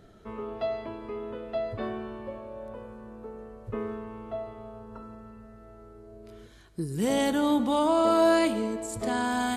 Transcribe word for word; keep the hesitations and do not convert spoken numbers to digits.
Little boy, it's time.